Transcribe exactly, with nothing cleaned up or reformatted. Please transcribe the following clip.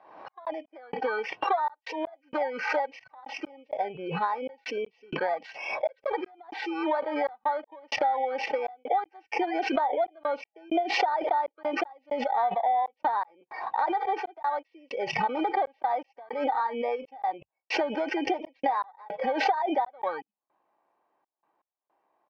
photos, props, legendary sets, costumes, and behind-the-scenes secrets. It's gonna be a must-see whether you're a hardcore Star Wars fan or just curious about one of the most famous sci-fi franchises of all time. Unofficial Galaxies is coming to Kosai starting on May tenth, so get your tickets now at kosai dot org.